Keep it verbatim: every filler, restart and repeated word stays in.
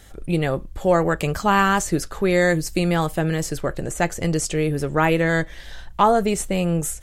you know, poor working class, who's queer, who's female, a feminist, who's worked in the sex industry, who's a writer. All of these things